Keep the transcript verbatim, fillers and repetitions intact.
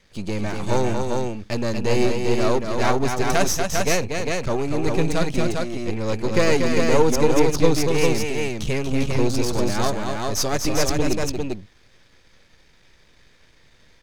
game at home, home, and then and they, they, you know, know that was the test, test again, again, going into Kentucky, Kentucky, and you're like, okay, you know, know it's going to be a close game. Can, Can we close this one out? And so I think that's been the